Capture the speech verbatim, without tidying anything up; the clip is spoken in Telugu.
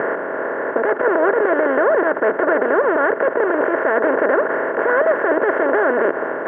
గత మూడు నెలల్లో నా పెట్టుబడులు మార్కెట్ల నుంచి సాధించడం చాలా సంతోషంగా ఉంది.